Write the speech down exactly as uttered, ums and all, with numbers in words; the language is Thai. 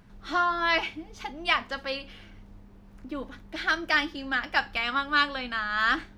ฮอยฉันอยากจะไปอยู่ท่ามกลางหิมะกับแกมากๆเลยนะ